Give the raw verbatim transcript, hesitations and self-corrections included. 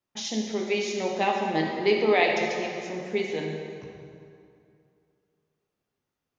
The Russian Provisional Government liberated him from prison.